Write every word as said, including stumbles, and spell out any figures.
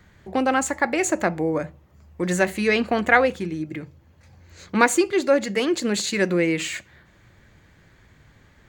quando a nossa cabeça tá boa. O desafio é encontrar o equilíbrio. Uma simples dor de dente nos tira do eixo.